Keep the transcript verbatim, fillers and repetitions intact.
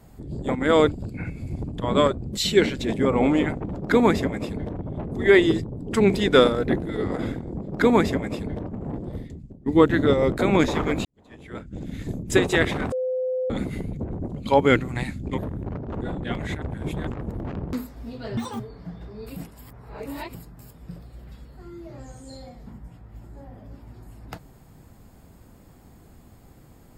有没有找到切实解决农民根本性问题呢？不愿意种地的这个根本性问题呢？如果这个根本性问题不解决，再建设高标准的粮食安全。你本书，你来来。